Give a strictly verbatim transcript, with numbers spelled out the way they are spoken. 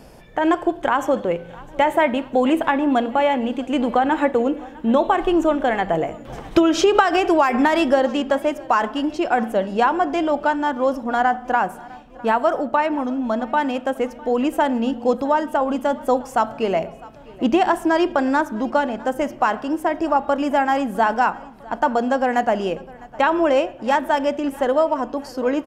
त्यांना खूप त्रास होतोय। त्यासाठी पोलीस आणि मनपा यांनी तिथली दुकानं हटवून नो पार्किंग झोन करण्यात आलाय। तुळशी बागेत वाढणारी गर्दी तसेच पार्किंगची अडचण यामध्ये लोकांना रोज होणारा त्रास यावर उपाय म्हणून मनपाने तसेच पोलिसांनी कोतवाल चावडीचा चौक साफ केलाय। इथे असणारी पन्नास दुकाने तसेच पार्किंगसाठी वापरली जाणारी जागा आता बंद करण्यात आली आहे। त्यामुळे या जागेतील सर्व वाहतूक सुरळीत